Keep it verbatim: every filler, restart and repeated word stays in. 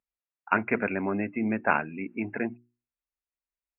Anche per le monete in metalli intrinseche